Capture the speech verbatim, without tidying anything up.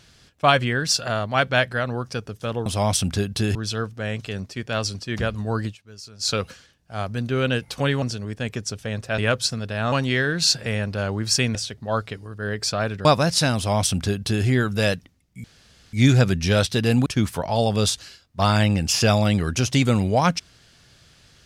five years. Uh, my background worked at the Federal was awesome to, to Reserve Bank in two thousand two, got in the mortgage business. So I've uh, been doing it twenty-one, and we think it's a fantastic ups and the downs one years, and uh, we've seen the stock market. We're very excited. Well, that sounds awesome to, to hear that you have adjusted, and too for all of us buying and selling or just even watching